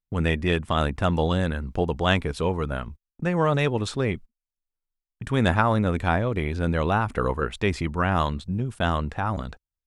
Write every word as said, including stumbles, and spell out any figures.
When they did finally tumble in and pull the blankets over them, they were unable to sleep. Between the howling of the coyotes and their laughter over Stacy Brown's newfound talent,